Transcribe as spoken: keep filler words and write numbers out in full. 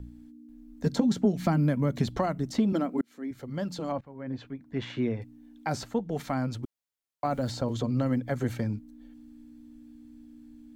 The TalkSport Fan Network is proudly teaming up with Free for Mental Health Awareness Week this year. As football fans, we pride ourselves on knowing everything.